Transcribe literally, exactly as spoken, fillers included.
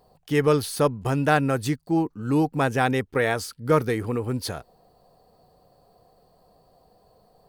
केवल सबभन्दा नजिकको लोकमा जाने प्रयास गर्दै हुनुहुन्छ।